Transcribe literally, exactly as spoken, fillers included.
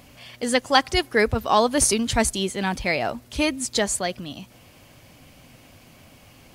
is a collective group of all of the student trustees in Ontario, kids just like me.